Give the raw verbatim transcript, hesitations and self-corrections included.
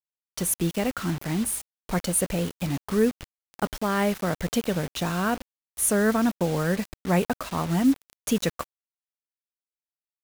to speak at a conference, participate in a group, apply for a particular job, serve on a board, write a column, teach a